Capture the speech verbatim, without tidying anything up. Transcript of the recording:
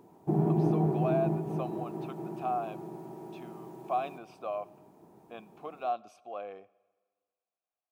I'm so glad that someone took the time to find this stuff and put it on display